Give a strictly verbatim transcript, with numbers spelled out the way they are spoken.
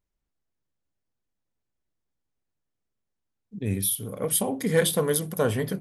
Isso. Só o que resta mesmo para a gente é